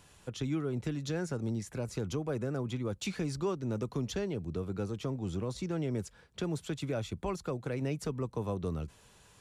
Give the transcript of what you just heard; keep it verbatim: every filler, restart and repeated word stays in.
Czy Eurointelligence, administracja Joe Bidena udzieliła cichej zgody na dokończenie budowy gazociągu z Rosji do Niemiec, czemu sprzeciwiała się Polska, Ukraina i co blokował Donald